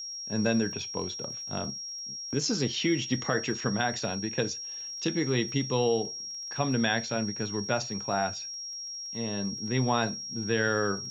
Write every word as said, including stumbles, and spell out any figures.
and then they're disposed of. Um, this is a huge departure from Maxon, because typically people come to Maxon because we're best in class, and they want their